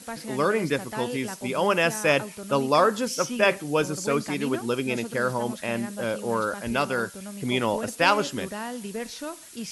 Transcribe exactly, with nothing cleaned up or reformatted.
learning difficulties, the O N S said the largest effect was associated with living in a care home and uh, or another communal establishment.